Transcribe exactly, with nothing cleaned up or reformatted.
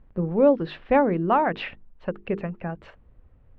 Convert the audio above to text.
"The world is very large," said Kit and Kat.